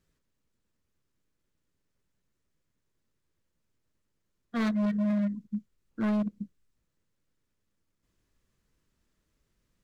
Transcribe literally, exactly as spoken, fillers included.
Aynen öyle. Aynen.